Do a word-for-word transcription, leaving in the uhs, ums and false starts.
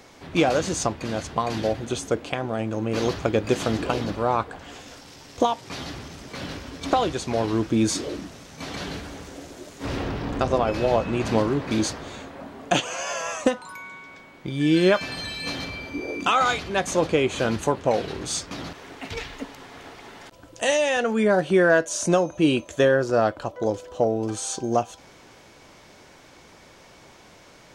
Yeah, this is something that's spawnable. Just the camera angle made it look like a different kind of rock. Plop. It's probably just more rupees. Not that my wallet needs more rupees. Yep. Alright, next location for Pose. And we are here at Snow Peak. There's a couple of Pose left